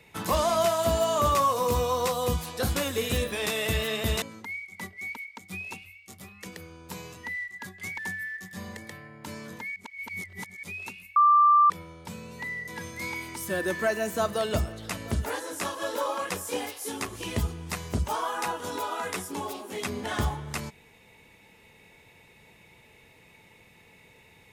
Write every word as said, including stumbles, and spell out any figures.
Oh, just believe it. So the presence of the Lord. The presence of the Lord is here to heal. The power of the Lord is moving now.